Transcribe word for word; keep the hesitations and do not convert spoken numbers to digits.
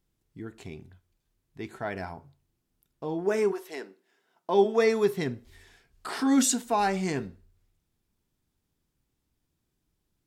your king." They cried out, "Away with him! Away with him! Crucify him!"